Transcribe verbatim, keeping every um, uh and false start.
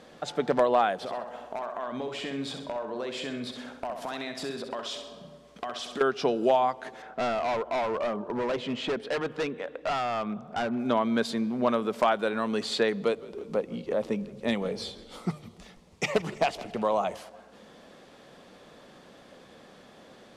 aspect of our lives, our, our, our emotions, our relations, our finances, our our spiritual walk, uh, our, our uh, relationships, everything. Um, I know I'm missing one of the five that I normally say, but but I think, anyways, every aspect of our life.